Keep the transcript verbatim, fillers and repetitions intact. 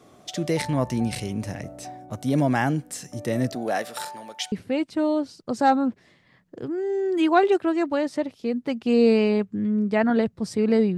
Du dich noch an deine Kindheit? An die Momente, in denen du einfach nur gespielt hast? Fechos, o sea, mm, igual yo creo que puede ser gente que mm, ya no le es posible vivir.